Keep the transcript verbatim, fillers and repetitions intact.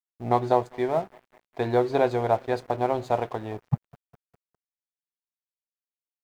no exhaustiva, de llocs de la geografia espanyola on s'ha recollit.